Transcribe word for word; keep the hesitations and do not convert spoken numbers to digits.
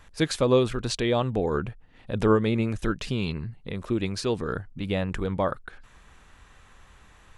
Six fellows were to stay on board, and the remaining thirteen, including Silver, began to embark.